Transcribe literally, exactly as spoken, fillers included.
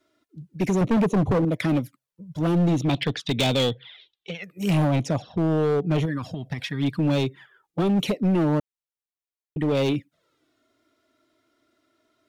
because I think it's important to kind of blend these metrics together. It, you know, it's a whole, measuring a whole picture. You can weigh one kitten or to weigh